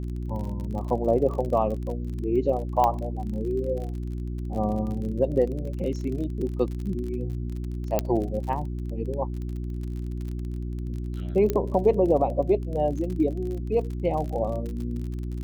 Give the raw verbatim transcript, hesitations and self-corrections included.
ờ, mà không lấy được, không đòi được, không để cho con nên là mới uh, dẫn đến những cái suy nghĩ tiêu cực như trả thù người khác đấy, đúng không? Thế không, không biết bây giờ bạn có biết uh, diễn biến tiếp theo của